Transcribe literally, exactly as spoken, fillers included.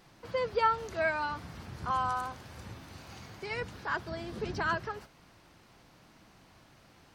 This young girl, uh, dear Cecily, preach out, come